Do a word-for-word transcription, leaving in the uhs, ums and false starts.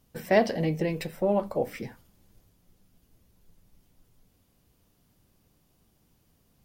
Te fet en ik drink te folle kofje.